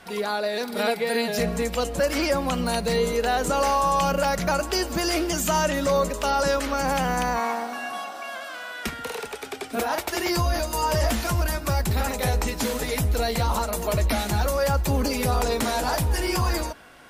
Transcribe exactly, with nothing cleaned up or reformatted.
तेरी चिट्ठी पत्तरी मन दे रसलोर करती फीलिंग सारी लोग ताले में रात्रि होए वाले कमरे में खन गई थी चूड़ी तेरा यार बड़का न रोया तूड़ी वाले में रात्रि होए